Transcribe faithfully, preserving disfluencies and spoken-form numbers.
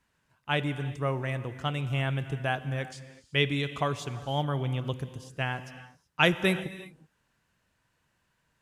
I'd even throw Randall Cunningham into that mix, maybe a Carson Palmer when you look at the stats. I think